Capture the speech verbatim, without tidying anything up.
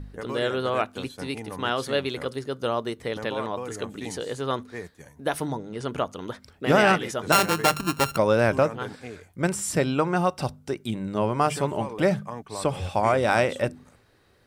Men det har vært litt viktig for meg også, jeg vil ikke at vi skal dra dit helt heller nå, at det skal bli så, jeg ser sånn, det er for mange som prater om det. Men ja, ja, jeg, liksom. Nei, det er ikke det skal i det hele tatt. Men selv om jeg har tatt det inn over meg sånn ordentlig, så har jeg et